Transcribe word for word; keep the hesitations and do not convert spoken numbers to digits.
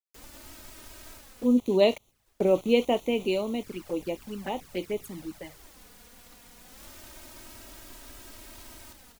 Puntuek propietate geometriko jakin bat betetzen dute.